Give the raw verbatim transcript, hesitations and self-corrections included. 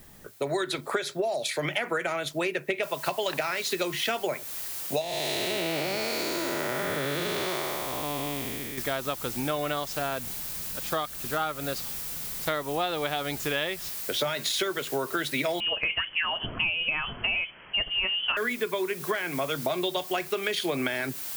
The words of Chris Walsh from Everett on his way to pick up a couple of guys to go shoveling. These guys up because no one else had a truck to drive in this terrible weather we're having today. Besides service workers, the only very devoted grandmother bundled up like the Michelin Man